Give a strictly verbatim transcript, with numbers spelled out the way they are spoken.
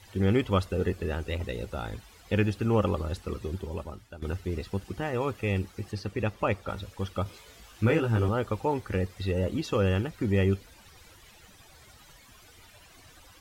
me nyt vasta yritetään tehdä jotain. Erityisesti nuorella naistella tuntuu olevan tämmöinen fiilis, mutta kun tämä ei oikein itse asiassa pidä paikkaansa, koska meillähän on aika konkreettisia ja isoja ja näkyviä juttuja.